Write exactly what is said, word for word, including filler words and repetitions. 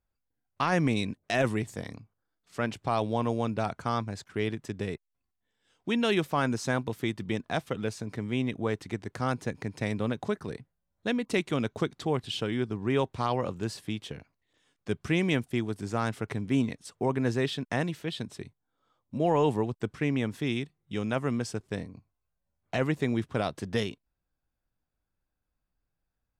I mean everything, French Pod one oh one dot com has created to date. We know you'll find the sample feed to be an effortless and convenient way to get the content contained on it quickly. Let me take you on a quick tour to show you the real power of this feature. The premium feed was designed for convenience, organization, and efficiency. Moreover, with the premium feed, you'll never miss a thing. Everything we've put out to date